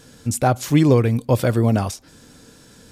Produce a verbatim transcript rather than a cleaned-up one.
and stop freeloading off everyone else.